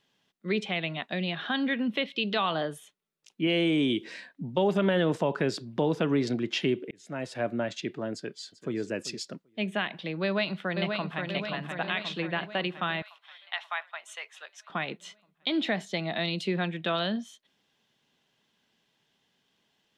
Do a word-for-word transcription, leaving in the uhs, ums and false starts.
retailing at only one hundred fifty dollars. Yay! Both are manual focus, both are reasonably cheap. It's nice to have nice cheap lenses for your Z system. Exactly. We're waiting for a We're Nikon Pancake lens, but actually that thirty-five f five point six looks quite interesting at only two hundred dollars.